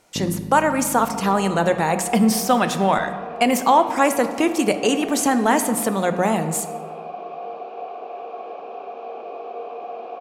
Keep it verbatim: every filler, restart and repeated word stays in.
buttery soft Italian leather bags, and so much more. And it's all priced at fifty to eighty percent less than similar brands.